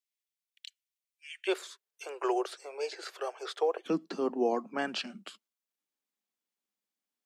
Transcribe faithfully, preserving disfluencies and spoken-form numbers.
E T Fs includes images from historical Third Ward mansions.